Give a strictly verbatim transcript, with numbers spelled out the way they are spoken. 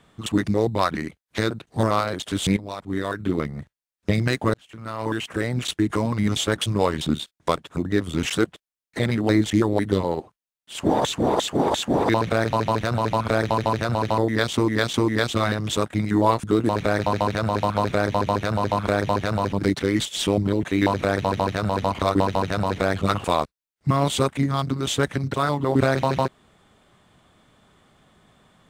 with no body, head, or eyes to see what we are doing. They may question our strange Speakonian sex noises, but who gives a shit? Anyways, here we go. Swa swa swa swa. Oh yes, oh yes, oh yes, I am sucking you off good. They taste so milky. Now sucking onto the second dildo.